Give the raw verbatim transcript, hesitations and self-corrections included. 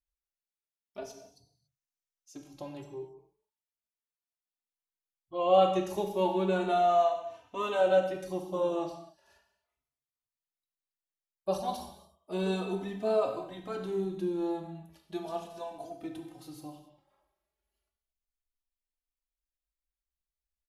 Bah, c'est c'est pour ton écho. Oh, t'es trop fort, oh là là! Oh là là, t'es trop fort! Par contre, euh, oublie pas, oublie pas de, de, euh, de me rajouter dans le groupe et tout pour ce soir.